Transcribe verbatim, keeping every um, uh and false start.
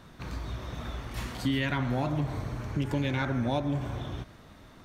que era módulo, me condenaram módulo.